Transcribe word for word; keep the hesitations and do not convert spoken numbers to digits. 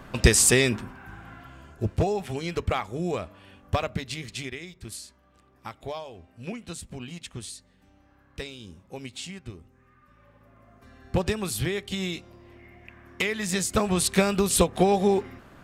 acontecendo, o povo indo para a rua para pedir direitos, a qual muitos políticos têm omitido, podemos ver que eles estão buscando socorro